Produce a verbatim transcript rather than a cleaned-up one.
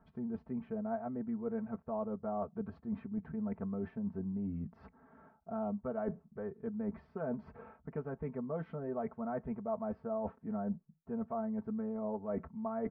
interesting distinction. I, I maybe wouldn't have thought about the distinction between like emotions and needs. Um, but I, it makes sense because I think emotionally, like when I think about myself, you know, I'm identifying as a male, like my